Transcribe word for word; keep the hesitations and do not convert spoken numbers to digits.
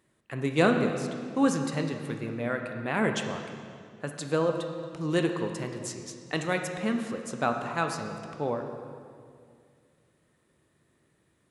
And the youngest, who was intended for the American marriage market, has developed political tendencies and writes pamphlets about the housing of the poor.